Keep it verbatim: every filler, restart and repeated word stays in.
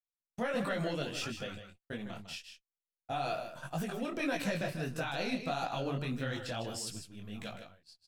Brown and grey more than it should be, pretty much. Uh, I think it would have been okay back in the day, but I would have been very jealous with the Amigos.